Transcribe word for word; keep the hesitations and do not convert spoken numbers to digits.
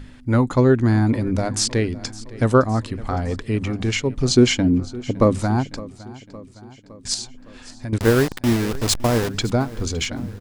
No colored man in that state ever occupied a judicial position above that, and very few aspired to that position.